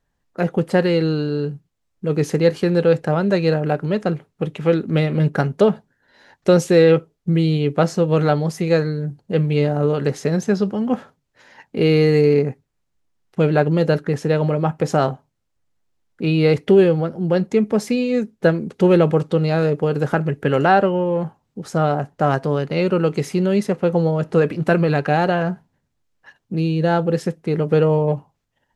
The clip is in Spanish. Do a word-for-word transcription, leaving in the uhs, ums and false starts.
a escuchar el, lo que sería el género de esta banda, que era black metal, porque fue, el- me, me encantó. Entonces, mi paso por la música en, en mi adolescencia, supongo, eh, fue black metal, que sería como lo más pesado. Y estuve un buen, un buen tiempo así, tam- tuve la oportunidad de poder dejarme el pelo largo, usaba, estaba todo de negro, lo que sí no hice fue como esto de pintarme la cara, ni nada por ese estilo, pero